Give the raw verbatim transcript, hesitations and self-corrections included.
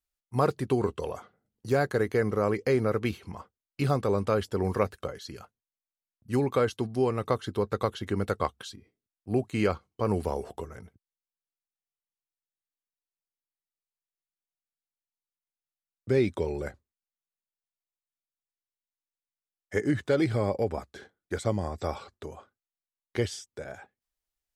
Martti Turtola, jääkärikenraali Einar Vihma, Ihantalan taistelun ratkaisija. Julkaistu vuonna kaksituhattakaksikymmentäkaksi. Lukija Panu Vauhkonen. Veikolle. He yhtä lihaa ovat ja samaa tahtoa. Kestää.